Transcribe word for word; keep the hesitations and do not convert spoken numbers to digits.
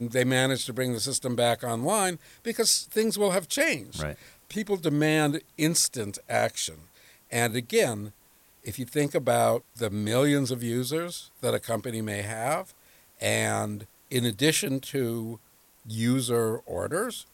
they manage to bring the system back online because things will have changed. Right. People demand instant action. And again, if you think about the millions of users that a company may have, and in addition to user orders,